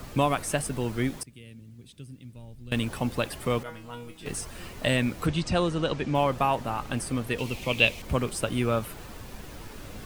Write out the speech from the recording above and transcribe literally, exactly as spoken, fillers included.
more accessible route to gaming, which doesn't involve learning complex programming languages. Um, could you tell us a little bit more about that and some of the other product products that you have